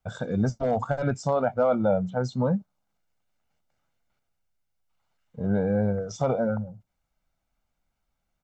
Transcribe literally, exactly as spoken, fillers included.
أخ... اللي اسمه خالد صالح ده، ولا مش عارف اسمه ايه. آه، صار... آه،